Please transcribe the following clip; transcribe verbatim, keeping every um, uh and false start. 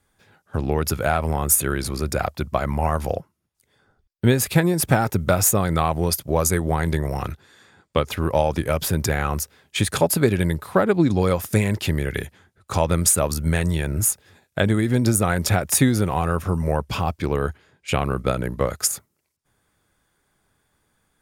Her Lords of Avalon series was adapted by Marvel. Miz Kenyon's path to best-selling novelist was a winding one, but through all the ups and downs, she's cultivated an incredibly loyal fan community who call themselves Menions and who even designed tattoos in honor of her more popular genre-bending books.